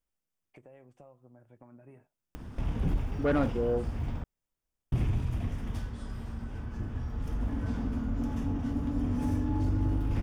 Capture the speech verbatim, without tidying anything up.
que te haya gustado que me recomendarías? Bueno, yo